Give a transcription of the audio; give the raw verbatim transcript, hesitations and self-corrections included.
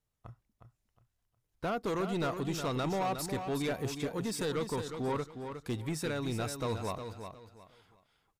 Táto rodina odišla na Moábske polia ešte o desať rokov skôr, keď v Izraeli nastal hlad.